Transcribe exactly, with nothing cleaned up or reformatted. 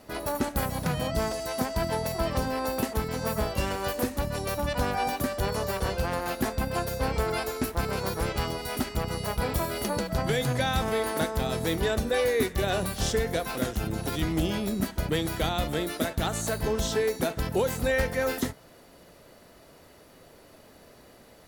Vem cá, vem pra cá, vem minha nega, chega pra junto de mim. Vem cá, vem pra cá, se aconchega, pois nega eu te